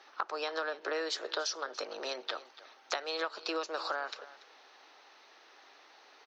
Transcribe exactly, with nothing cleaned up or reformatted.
apoyando el empleo y sobre todo su mantenimiento. También el objetivo es mejorar